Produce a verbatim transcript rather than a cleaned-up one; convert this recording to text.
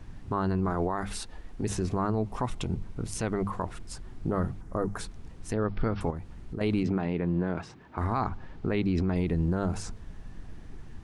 Mine and my wife's, Missus Lionel Crofton of Seven Crofts, no, Oaks, Sarah Purfoy, lady's maid and nurse. Ha ha, lady's maid and nurse.